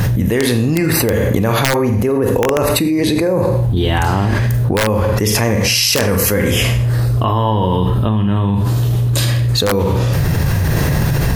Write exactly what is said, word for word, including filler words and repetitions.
there's a new threat. You know how we dealt with Olaf two years ago? Yeah. Well, this time it's Shadow Freddy. Oh, oh no. So,